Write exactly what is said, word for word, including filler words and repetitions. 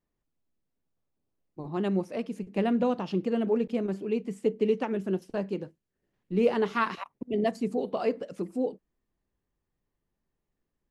ما هو انا موافقاكي في الكلام دوت، عشان كده انا بقول لك هي مسؤوليه الست. ليه تعمل في نفسها كده؟ ليه انا هحمل نفسي فوق طاقت في فوق؟